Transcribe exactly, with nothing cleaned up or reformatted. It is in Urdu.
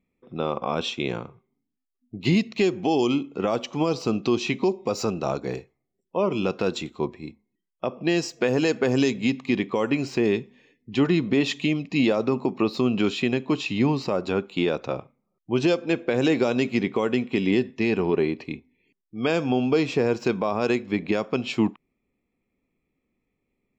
اپنا آشیاں۔ گیت کے بول راجکمار سنتوشی کو پسند آ گئے اور لتا جی کو بھی۔ اپنے اس پہلے پہلے گیت کی ریکارڈنگ سے جڑی بیش قیمتی یادوں کو پرسون جوشی نے کچھ یوں ساجھا کیا تھا۔ مجھے اپنے پہلے گانے کی ریکارڈنگ کے لیے دیر ہو رہی تھی۔ میں ممبئی شہر سے باہر ایک وگیاپن شوٹ